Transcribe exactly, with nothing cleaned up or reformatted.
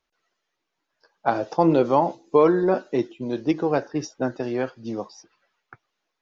À trente-neuf ans, Paule est une décoratrice d'intérieur divorcée.